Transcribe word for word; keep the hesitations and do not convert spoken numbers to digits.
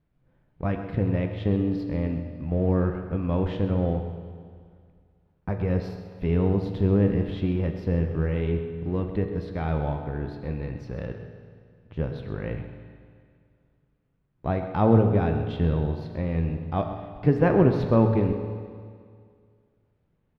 like connections and more emotional, I guess, feels to it if she had said Rey, looked at the Skywalkers, and then said, just Rey. Like, I would have gotten chills, and, because that would have spoken,